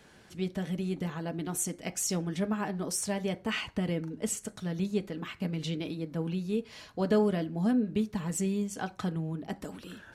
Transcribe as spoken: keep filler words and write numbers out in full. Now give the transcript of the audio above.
بتغريدة على منصة إكس يوم الجمعة أن أستراليا تحترم استقلالية المحكمة الجنائية الدولية ودورها المهم بتعزيز القانون الدولي.